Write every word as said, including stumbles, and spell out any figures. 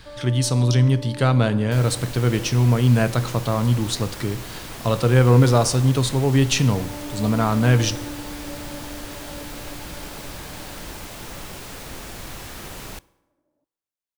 Lidí samozřejmě týká méně, respektive většinou mají ne tak fatální důsledky, ale tady je velmi zásadní to slovo většinou, to znamená ne vždy.